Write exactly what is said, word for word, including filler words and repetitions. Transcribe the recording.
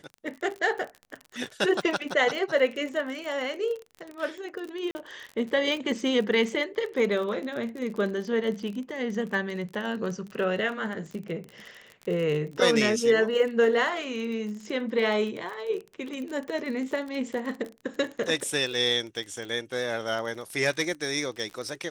Yo te invitaría para que ella me diga, vení, almorzá conmigo. Está bien que sigue presente, pero bueno, es de cuando yo era chiquita, ella también estaba con sus programas, así que eh, toda una vida Buenísimo. viéndola y siempre hay, ay, qué lindo estar en esa mesa. Excelente, excelente, de verdad. Bueno, fíjate que te digo que hay cosas que